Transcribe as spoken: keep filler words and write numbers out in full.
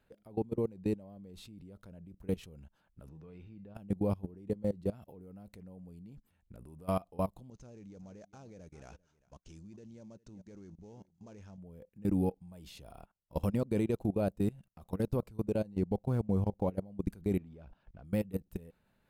agomerwo nĩ thĩna wa meciria kana depression, na thutha wa ihinda nĩguo ahũrĩire Menja ũrĩa onake no mũini, na thutha wa kũmũtarĩria marĩa ageragĩra makĩiguithania matunge rwĩmbo marĩ hamwe nĩruo Maisha. Oho nĩongereire kuga atĩ akoretwo akĩhũthĩra nyĩmbo kũhe mwĩhoko arĩa mamũthikagĩrĩria na mendete